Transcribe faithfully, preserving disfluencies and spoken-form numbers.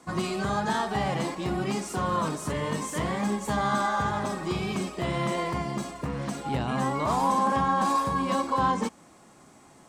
di non avere più risorse senza di te. E allora io quasi